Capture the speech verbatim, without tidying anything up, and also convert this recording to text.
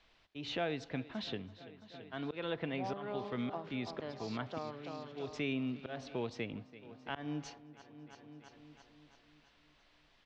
He shows compassion. And we're going to look at an example from Matthew's Gospel, Matthew fourteen, verse fourteen. And